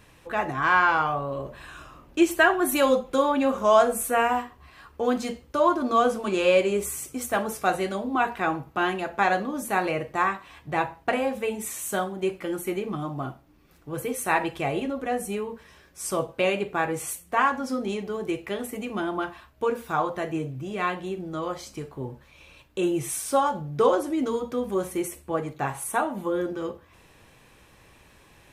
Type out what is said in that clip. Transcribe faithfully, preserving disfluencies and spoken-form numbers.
o canal. Estamos em Outubro Rosa, onde todas nós mulheres estamos fazendo uma campanha para nos alertar da prevenção de câncer de mama. Vocês sabem que aí no Brasil só perde para os Estados Unidos de câncer de mama por falta de diagnóstico. Em só doze minutos vocês podem estar salvando